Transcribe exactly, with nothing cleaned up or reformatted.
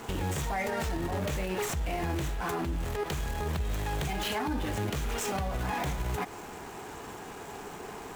inspires and motivates and um, and challenges me. So I, I